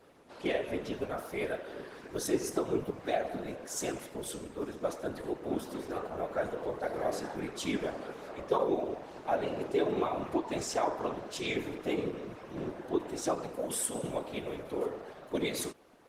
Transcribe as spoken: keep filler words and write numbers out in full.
que é vendido na feira. Vocês estão muito perto de centros consumidores bastante robustos, né, como é o caso da Ponta Grossa e Curitiba. Então, além de ter uma, um potencial produtivo, tem um potencial de consumo aqui no entorno. Por isso,